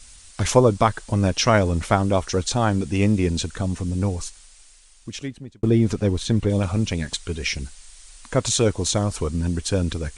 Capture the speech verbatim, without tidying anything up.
I followed back on their trail and found after a time that the Indians had come from the north, which leads me to believe that they were simply on a hunting expedition, cut a circle southward and then returned to their